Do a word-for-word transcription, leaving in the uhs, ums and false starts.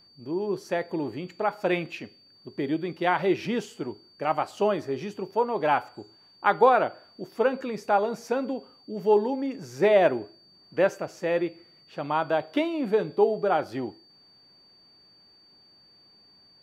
do século vinte para frente, do período em que há registro, gravações, registro fonográfico. Agora, o Franklin está lançando o volume zero desta série chamada Quem Inventou o Brasil?